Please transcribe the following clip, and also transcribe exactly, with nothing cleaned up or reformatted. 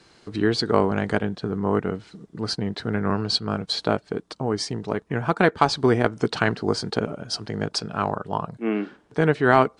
Years ago, when I got into the mode of listening to an enormous amount of stuff, it always seemed like, you know, how could I possibly have the time to listen to something that's an hour long? Mm. Then if you're out